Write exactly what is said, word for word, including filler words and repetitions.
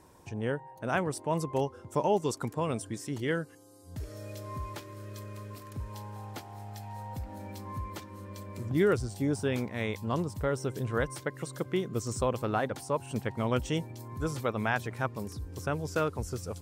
engineer, and I'm responsible for all those components we see here. Viewers is using a non-dispersive infrared spectroscopy. This is sort of a light absorption technology. This is where the magic happens. The sample cell consists of